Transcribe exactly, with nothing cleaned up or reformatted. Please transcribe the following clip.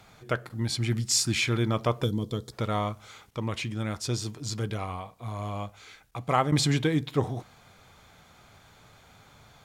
tak myslím, že víc slyšeli na ta témata, která ta mladší generace zvedá. A, a právě myslím, že to je i trochu